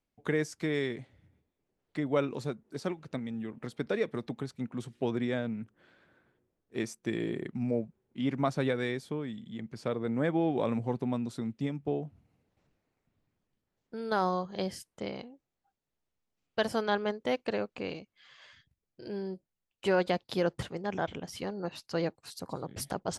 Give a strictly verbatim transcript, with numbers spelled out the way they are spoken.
¿Crees que, que igual, o sea, es algo que también yo respetaría, pero tú crees que incluso podrían, este, mo- ir más allá de eso y, y empezar de nuevo, o a lo mejor tomándose un tiempo? No, este, personalmente creo que mm, yo ya quiero terminar la relación, no estoy a gusto con lo que Sí. está pasando.